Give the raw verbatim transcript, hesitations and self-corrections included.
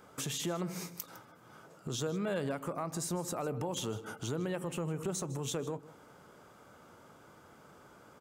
chrześcijan, że my jako antysemici, ale Boży, że my jako członkowie Królestwa Bożego